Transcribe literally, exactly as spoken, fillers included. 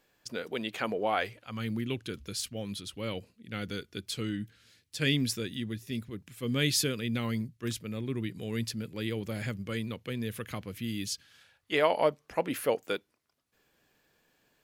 isn't it, when you come away. I mean, we looked at the Swans as well, you know, the, the two teams that you would think would, for me, certainly knowing Brisbane a little bit more intimately, although they haven't been, not been there for a couple of years. Yeah, I, I probably felt that